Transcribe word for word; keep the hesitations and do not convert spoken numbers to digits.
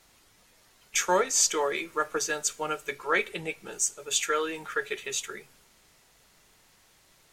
Troy's story represents one of the great enigmas of Australian cricket history.